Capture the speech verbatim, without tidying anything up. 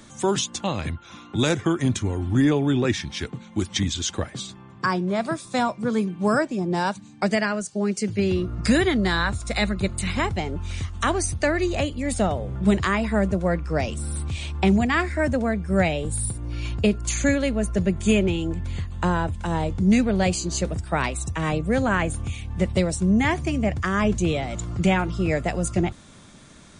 first time led her into a real relationship with Jesus Christ. I never felt really worthy enough or that I was going to be good enough to ever get to heaven. I was thirty-eight years old when I heard the word grace. And when I heard the word grace, it truly was the beginning of a new relationship with Christ. I realized that there was nothing that I did down here that was going to